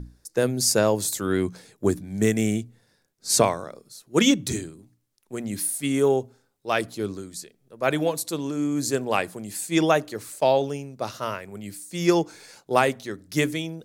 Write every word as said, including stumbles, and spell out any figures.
themselves through with many sorrows. What do you do when you feel like you're losing? Nobody wants to lose in life. When you feel like you're falling behind, when you feel like you're giving